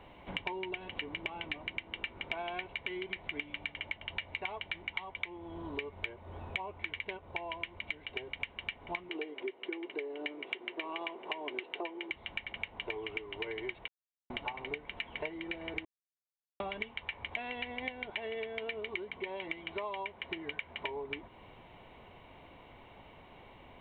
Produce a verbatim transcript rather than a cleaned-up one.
Pull that Jemima, past eighty-three. Shouting, I'll pull a pep. Watch your step, watch your step. One-legged Joe dancing round on his toes. Those are where his hollers. Hey, that is honey. Hail, hail, the gang's all here for the